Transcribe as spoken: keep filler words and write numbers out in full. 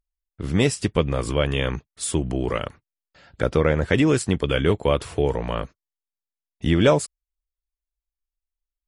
в месте под названием Субура, которое находилось неподалеку от форума. Являлся